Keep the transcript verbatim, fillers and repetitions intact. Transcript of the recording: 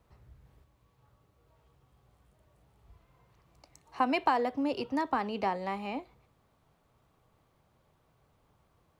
हमें पालक में इतना पानी डालना है